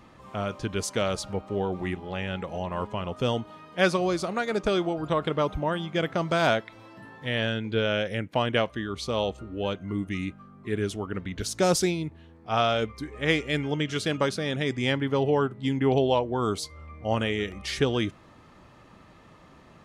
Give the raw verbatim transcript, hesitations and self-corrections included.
uh, to discuss before we land on our final film. As always, I'm not going to tell you what we're talking about tomorrow. You got to come back and uh, and find out for yourself what movie it is we're going to be discussing. Uh, hey, and let me just end by saying, hey, the Amityville Horror, you can do a whole lot worse on a chilly